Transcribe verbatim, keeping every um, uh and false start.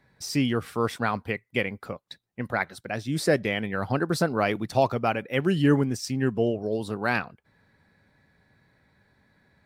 see your first round pick getting cooked in practice. But as you said, Dan, and you're one hundred percent right, we talk about it every year when the Senior Bowl rolls around.